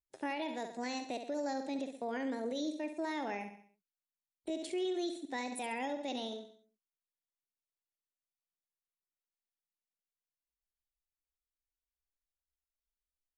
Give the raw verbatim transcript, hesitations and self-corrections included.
part of a plant that will open to form a leaf or flower. The tree leaf buds are opening.